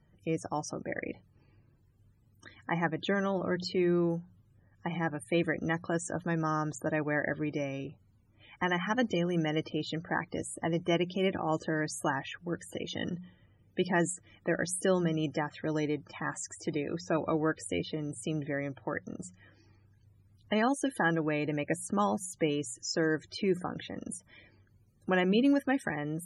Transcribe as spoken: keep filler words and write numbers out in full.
is also buried. I have a journal or two. I have a favorite necklace of my mom's that I wear every day. And I have a daily meditation practice at a dedicated altar slash workstation because there are still many death-related tasks to do, so a workstation seemed very important. I also found a way to make a small space serve two functions. When I'm meeting with my friends,